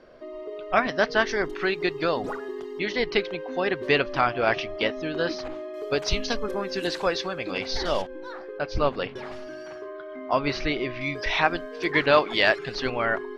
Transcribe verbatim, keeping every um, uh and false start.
Alright, that's actually a pretty good go. Usually it takes me quite a bit of time to actually get through this, but it seems like we're going through this quite swimmingly, so that's lovely. Obviously, if you haven't figured out yet, considering we're